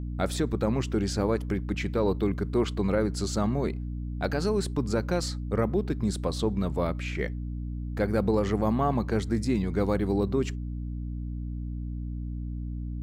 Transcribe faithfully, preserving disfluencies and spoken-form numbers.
А все потому, что рисовать предпочитала только то, что нравится самой. Оказалось, под заказ работать не способна вообще. Когда была жива мама, каждый день уговаривала дочь